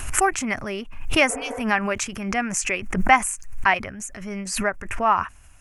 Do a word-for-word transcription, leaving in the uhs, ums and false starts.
Fortunately, he has nothing on which he can demonstrate the best items of his repertoire.